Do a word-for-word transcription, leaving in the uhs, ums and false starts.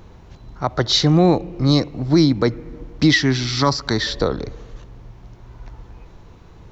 а почему не выебать пишешь жесткой что ли